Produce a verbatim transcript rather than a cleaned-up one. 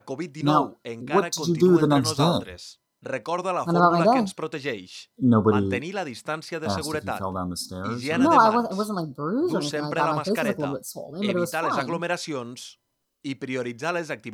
covid dinou encara continua entre nosaltres. Recorda la fórmula que ens protegeix. Mantenir la distància de seguretat. Higiene de mans. Dur sempre la mascareta. Evitar les aglomeracions i prioritzar les activitats